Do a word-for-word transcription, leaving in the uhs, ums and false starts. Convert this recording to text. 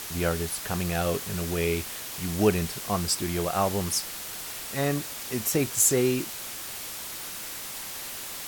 the artist coming out in a way you wouldn't on the studio albums. And it's safe to say